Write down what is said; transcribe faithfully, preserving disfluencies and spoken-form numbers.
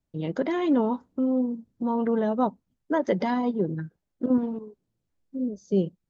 อย่างนั้นก็ได้เนาะอืมมองดูแล้วแบบน่าจะได้อยู่นะอืมนั่นสิ